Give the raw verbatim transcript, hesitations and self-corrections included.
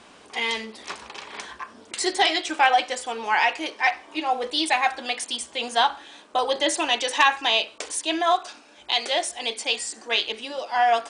And to tell you the truth, I like this one more. I could, I, you know, with these I have to mix these things up, but with this one I just have my skim milk and this, and it tastes great. If you are a